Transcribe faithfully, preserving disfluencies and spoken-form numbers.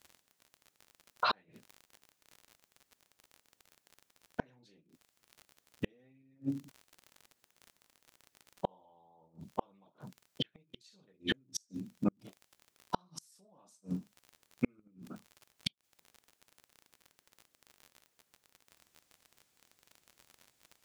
はい。あ、日本人。ええ。ああ、あ、まあ、逆に一度でいるんですね。うん。あ、そうなんすね。うん。